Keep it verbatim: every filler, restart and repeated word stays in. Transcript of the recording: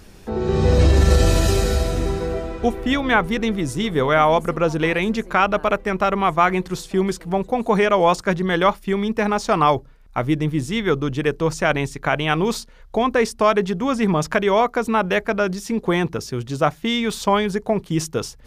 O filme A Vida Invisível é a obra brasileira indicada para tentar uma vaga entre os filmes que vão concorrer ao Oscar de melhor filme internacional. A Vida Invisível, do diretor cearense Karim Anus, conta a história de duas irmãs cariocas na década de cinquenta, seus desafios, sonhos e conquistas.